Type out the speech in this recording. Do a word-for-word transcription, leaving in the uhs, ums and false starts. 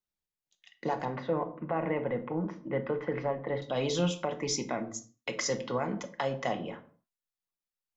La cançó va rebre punts de tots els altres països participants, exceptuant a Itàlia.